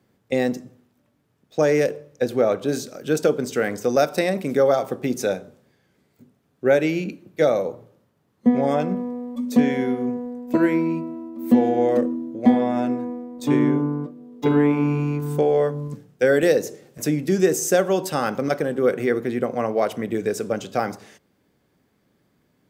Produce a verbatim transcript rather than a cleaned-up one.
and play it as well, just, just open strings. The left hand can go out for pizza. Ready, go. One, two, three, four, one, two, three, four. There it is. And so you do this several times. I'm not going to do it here because you don't want to watch me do this a bunch of times.